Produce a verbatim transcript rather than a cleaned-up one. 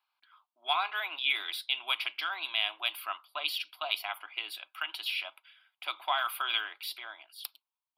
Wandering years in which a journeyman went from place to place after his apprenticeship to acquire further experience.